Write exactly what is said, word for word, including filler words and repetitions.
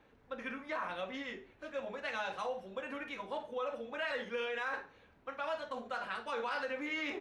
มันคือทุกอย่างอะพี่ถ้าเกิดผมไม่แต่งงานกับเขาผมไม่ได้ธุรกิจของครอบครัวแล้วผมไม่ได้อะไรอีกเลยนะมันแปลว่าจะถูกตัดหางปล่อยวัดเลยนะพี่